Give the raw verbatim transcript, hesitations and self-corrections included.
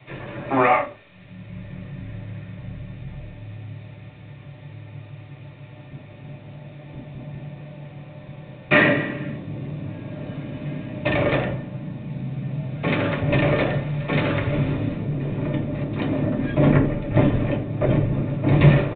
Rock.